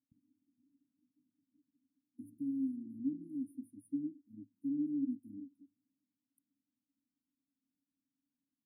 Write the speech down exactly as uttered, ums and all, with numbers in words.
Está en la línea de sucesión del trono británico.